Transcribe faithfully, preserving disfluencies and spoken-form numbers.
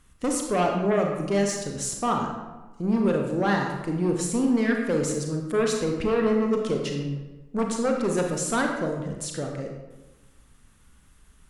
This brought more of the guests to the spot, and you would have laughed could you have seen their faces when first they peered into the kitchen, which looked as if a cyclone had struck it.